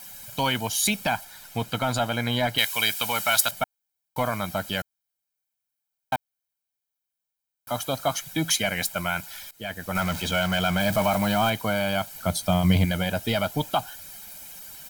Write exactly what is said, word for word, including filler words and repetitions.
toivo sitä, mutta kansainvälinen jääkiekkoliitto voi päästä koronan takia kaksituhattakaksikymmentäyksi järjestämään jääkiekon M M-kisoja. Me elämme epävarmoja aikoja ja katsotaan, mihin ne meidät vievät. Mutta